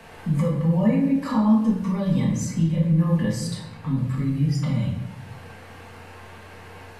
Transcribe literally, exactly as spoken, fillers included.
The boy recalled the brilliance he had noticed on the previous day.